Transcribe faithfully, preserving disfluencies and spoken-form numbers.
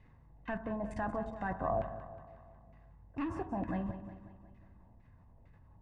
have been established by God. Consequently,